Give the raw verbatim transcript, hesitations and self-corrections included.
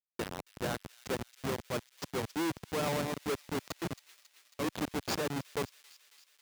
that, that feels like, you know, he's well and with the coaches have said he's supposed